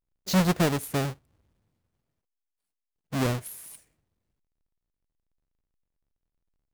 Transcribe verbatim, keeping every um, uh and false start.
Cici karısı. Yes.